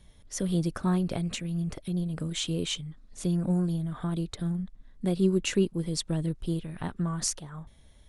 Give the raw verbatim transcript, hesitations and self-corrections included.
so he declined entering into any negotiation, saying only in a haughty tone that he would treat with his brother Peter at Moscow.